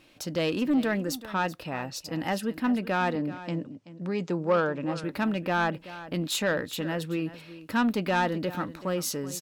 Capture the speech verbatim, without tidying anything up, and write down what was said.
today, even during this podcast, and as we come to God and, and read the Word, and as we come to God in church, and as we come to God in different places,